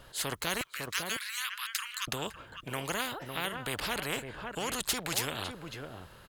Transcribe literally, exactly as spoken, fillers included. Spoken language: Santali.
ᱥᱚᱨᱠᱟᱨᱤ ᱥᱚᱨᱠᱟᱨᱤ ᱨᱮᱭᱟᱜ ᱵᱟᱛᱷᱨᱩᱢ ᱠᱚᱫᱚ ᱱᱚᱝᱨᱟ ᱟᱨ ᱵᱮᱵᱷᱟᱨ ᱨᱮ ᱚᱨᱩᱪᱤ ᱵᱩᱡᱷᱟᱹᱜᱼᱟ।